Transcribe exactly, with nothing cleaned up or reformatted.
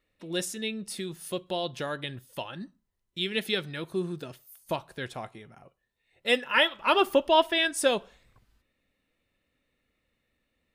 listening to football jargon fun, even if you have no clue who the fuck they're talking about. And I'm I'm a football fan, so